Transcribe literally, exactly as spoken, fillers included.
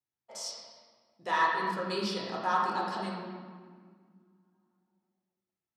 that information about the upcoming